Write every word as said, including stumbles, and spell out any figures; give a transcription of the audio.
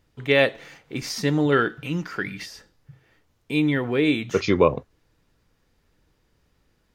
get a similar increase in your wage. But you won't.